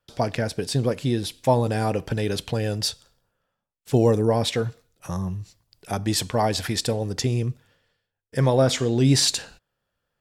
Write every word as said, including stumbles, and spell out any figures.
podcast, but it seems like he has fallen out of Pineda's plans for the roster. Um, I'd be surprised if he's still on the team. M L S released